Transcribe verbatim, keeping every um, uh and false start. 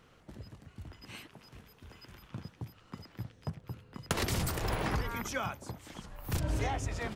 Taking shots. Gas is in.